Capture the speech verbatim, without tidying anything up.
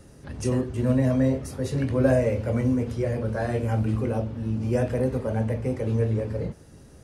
जो जिन्होंने हमें स्पेशली बोला है, कमेंट में किया है, बताया है कि हाँ बिल्कुल आप लिया करें तो कर्नाटक के कलिंगर लिया करें।